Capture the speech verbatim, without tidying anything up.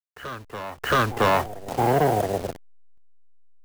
Kenta, Kenta.